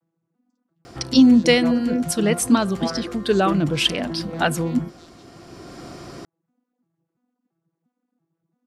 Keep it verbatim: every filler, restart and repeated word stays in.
Ihnen denn zuletzt mal so richtig gute Laune beschert? Also